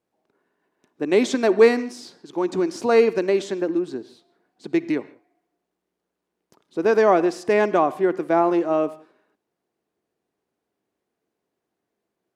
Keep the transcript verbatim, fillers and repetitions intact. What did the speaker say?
The nation that wins is going to enslave the nation that loses. It's a big deal. So there they are, this standoff here at the Valley of